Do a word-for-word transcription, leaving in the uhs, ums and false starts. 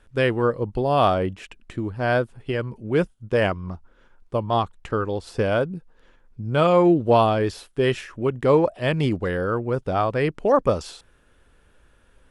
they were obliged to have him with them. The Mock Turtle said, "No wise fish would go anywhere without a porpoise."